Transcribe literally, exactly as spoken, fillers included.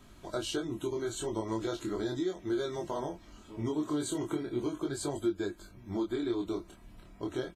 Hachem, nous te remercions dans le langage qui ne veut rien dire, mais réellement parlant, nous reconnaissons une reconnaissance de dette, modèle et odot. Ok?